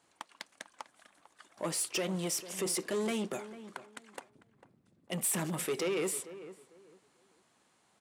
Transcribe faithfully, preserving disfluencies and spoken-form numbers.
or strenuous physical labor. And some of it is.